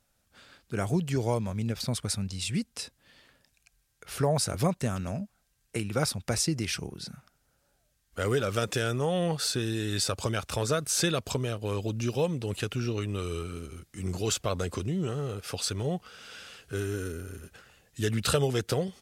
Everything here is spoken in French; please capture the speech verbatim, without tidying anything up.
de la route du Rhum en mille neuf cent soixante-dix-huit, Florence a vingt et un ans et il va s'en passer des choses. Ben oui, elle a vingt et un ans, c'est sa première transat, c'est la première route du Rhum, donc il y a toujours une, une grosse part d'inconnu, hein, forcément. Euh, il y a du très mauvais temps,